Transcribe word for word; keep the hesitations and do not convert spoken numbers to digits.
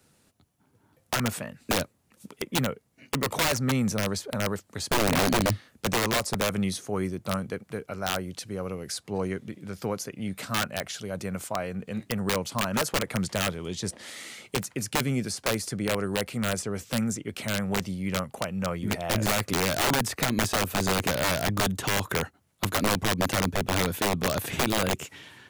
I'm a fan. Yeah. You know, it requires means, and I res- and I re- respect that. But there are lots of avenues for you that don't that, that allow you to be able to explore your, the thoughts that you can't actually identify in, in, in real time. That's what it comes down to. It's just it's it's giving you the space to be able to recognize there are things that you're carrying with you you don't quite know you have. Exactly. Yeah. I would count myself as like a, a good talker. I've got no problem telling people how I feel, but I feel like